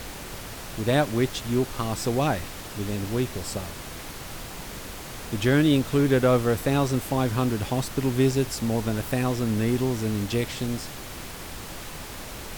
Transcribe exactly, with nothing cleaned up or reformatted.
without which you'll pass away within a week or so. The journey included over one thousand five hundred hospital visits, more than one thousand needles and injections.